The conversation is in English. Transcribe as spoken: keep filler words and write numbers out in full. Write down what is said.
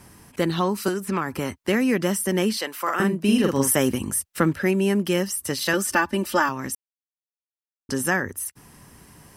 Then Whole Foods Market. They're your destination for unbeatable savings, from premium gifts to show-stopping flowers, desserts.